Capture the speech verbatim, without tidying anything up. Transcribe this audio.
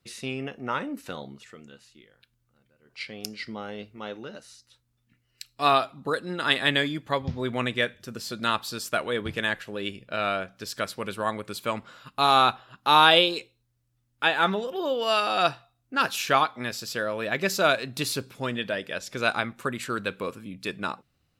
seen nine films from this year. I better change my, my list. Uh, Britton, I, I know you probably want to get to the synopsis. That way we can actually uh, discuss what is wrong with this film. Uh, I, I, I'm a little, uh, not shocked necessarily. I guess uh, disappointed, I guess, because I'm pretty sure that both of you did not